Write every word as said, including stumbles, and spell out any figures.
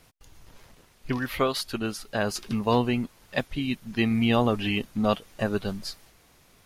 He refers to this as involving epidemiology, not evidence.